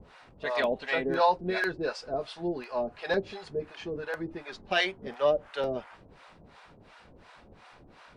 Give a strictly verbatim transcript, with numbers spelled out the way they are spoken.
Check the um, alternator. Check the alternators, yeah. Yes, absolutely. Uh, connections, making sure that everything is tight and not uh,